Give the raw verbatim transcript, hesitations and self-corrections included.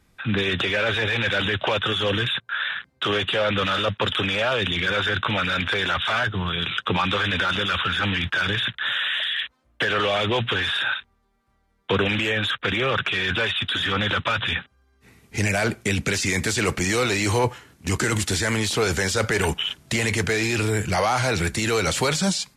de llegar a ser general de cuatro soles, tuve que abandonar la oportunidad de llegar a ser comandante de la F A C o del Comando General de las Fuerzas Militares, pero lo hago pues por un bien superior, que es la institución y la patria. General, el presidente se lo pidió, le dijo, yo quiero que usted sea ministro de Defensa, pero ¿tiene que pedir la baja, el retiro de las fuerzas?